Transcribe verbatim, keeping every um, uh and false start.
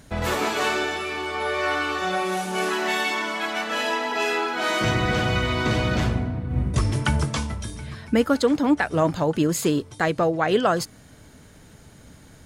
美國總統特朗普表示，逮捕委內